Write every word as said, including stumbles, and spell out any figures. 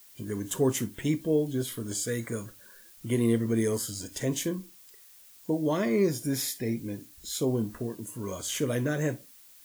They would torture people just for the sake of getting everybody else's attention. But why is this statement so important for us? Should I not have